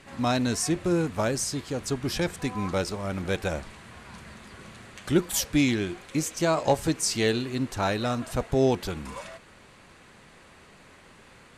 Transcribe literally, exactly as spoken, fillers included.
Meine Sippe weiß sich ja zu beschäftigen bei so einem Wetter. Glücksspiel ist ja offiziell in Thailand verboten.